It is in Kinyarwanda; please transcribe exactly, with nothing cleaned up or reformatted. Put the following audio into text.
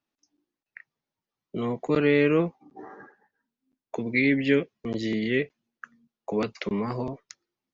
Nuko rero ku bw ibyo ngiye kubatumaho